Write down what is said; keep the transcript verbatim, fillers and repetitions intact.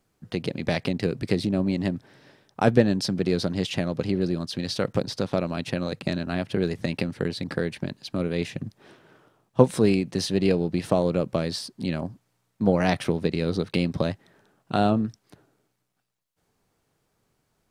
to get me back into it, because, you know, me and him, I've been in some videos on his channel, but he really wants me to start putting stuff out on my channel again, and I have to really thank him for his encouragement, his motivation. Hopefully this video will be followed up by, you know, more actual videos of gameplay. Um,